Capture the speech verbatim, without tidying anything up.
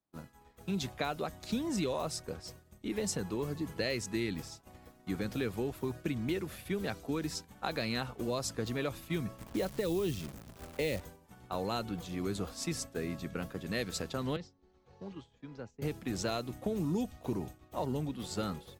indicado a quinze Oscars e vencedor de dez deles. E O Vento Levou foi o primeiro filme a cores a ganhar o Oscar de melhor filme e até hoje é, ao lado de O Exorcista e de Branca de Neve e os Sete Anões, um dos filmes a ser reprisado com lucro ao longo dos anos.